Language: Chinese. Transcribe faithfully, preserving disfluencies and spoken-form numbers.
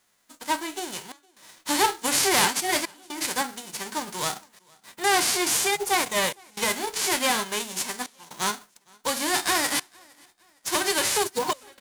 不太会运营吗？好像不是啊，现在这运营手段比以前更多了。那是现在的人质量没以前的好吗？我觉得，嗯，从这个数据